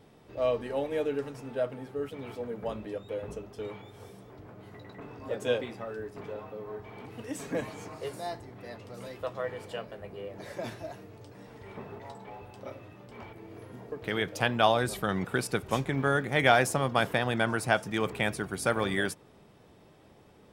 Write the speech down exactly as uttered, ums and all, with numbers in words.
Oh, the only other difference in the Japanese version, there's only one B up there instead of two. That's yeah, it. B's harder to jump over. What is this? It's not too bad, but like the hardest jump in the game. Okay, we have ten dollars from Christoph Bunkenberg. Hey guys, some of my family members have to deal with cancer for several years.